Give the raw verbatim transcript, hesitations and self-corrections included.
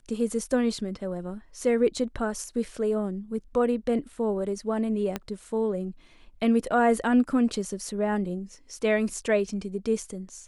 To his astonishment, however, Sir Richard passed swiftly on, with body bent forward as one in the act of falling, and with eyes unconscious of surroundings, staring straight into the distance.